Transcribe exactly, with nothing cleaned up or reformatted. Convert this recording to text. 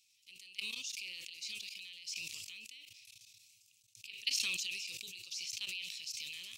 Entendemos que la televisión regional es importante, que presta un servicio público si está bien gestionada